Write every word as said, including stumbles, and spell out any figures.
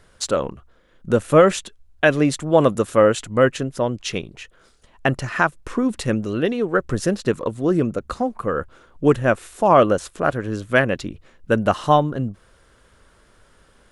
Stone, the first, at least one of the first, merchants on 'Change, and to have proved him the lineal representative of William the Conqueror would have far less flattered his vanity than the hum and